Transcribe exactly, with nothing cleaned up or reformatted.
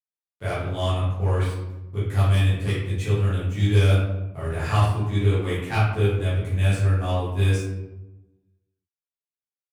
Babylon, of course, would come in and take the children of Judah, or the house of Judah, away captive, Nebuchadnezzar and all of this.